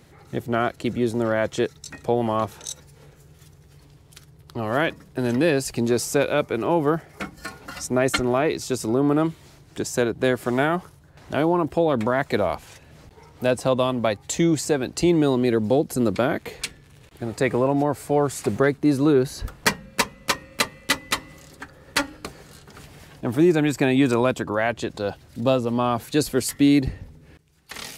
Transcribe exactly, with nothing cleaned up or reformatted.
If not, keep using the ratchet, pull them off. All right, and then this can just set up and over. It's nice and light, it's just aluminum. Just set it there for now. Now we want to pull our bracket off. That's held on by two seventeen millimeter bolts in the back. Gonna take a little more force to break these loose. And for these, I'm just gonna use an electric ratchet to buzz them off, just for speed.